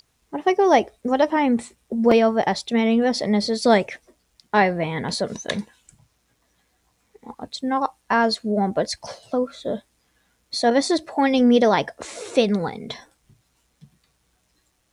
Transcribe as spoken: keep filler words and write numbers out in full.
What if I go like, what if I'm way overestimating this and this is like Iran or something? Oh, it's not as warm, but it's closer. So this is pointing me to like Finland.